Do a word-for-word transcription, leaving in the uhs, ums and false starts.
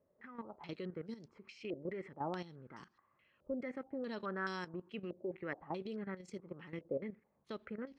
상어가 발견되면 즉시 물에서 나와야 합니다. 혼자 서핑을 하거나 미끼 물고기와 다이빙을 하는 새들이 많을 때는 서핑은